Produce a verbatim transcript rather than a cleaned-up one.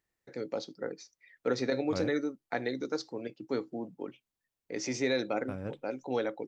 que me pase otra vez. Pero sí tengo A muchas ver, anécdo- anécdotas con un equipo de fútbol. Ese sí era el a barrio como ver. tal, como de la